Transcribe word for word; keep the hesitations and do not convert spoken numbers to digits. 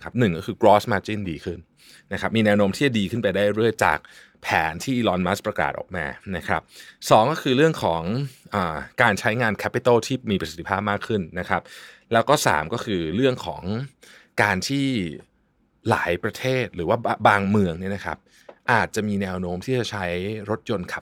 ครับหนึ่งก็คือ gross margin ดีขึ้นนะครับมีแนวโน้มที่จะดีขึ้นไปได้เรื่อยจากแผนที่อีลอนมัสก์ประกาศออกมานะครับสองก็คือเรื่องของอ่าการใช้งาน capital ที่มีประสิทธิภาพมากขึ้นนะครับแล้วก็สามก็คือเรื่องของการที่หลายประเทศหรือว่าบางเมืองเนี่ยนะครับอาจจะมีแนวโน้มที่จะใช้รถยนต์ขับ